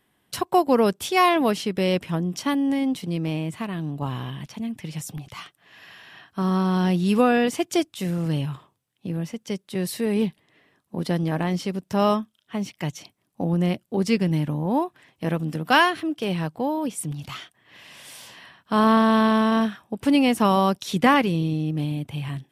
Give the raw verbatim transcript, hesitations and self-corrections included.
첫 곡으로 티알 워십의 변찮는 주님의 사랑과 찬양 들으셨습니다. 아, 이월 셋째 주예요. 이월 셋째 주 수요일 오전 열한 시부터 한 시까지 오늘 오직 은혜로 여러분들과 함께하고 있습니다. 아, 오프닝에서 기다림에 대한